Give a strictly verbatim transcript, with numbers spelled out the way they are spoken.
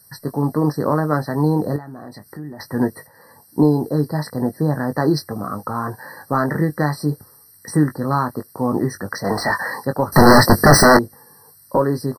kun tunsi olevansa niin elämäänsä kyllästynyt, niin ei käskenyt vieraita istumaankaan, vaan rykäsi, sylki laatikkoon ysköksensä ja kohteliaasti kysyi, olisiko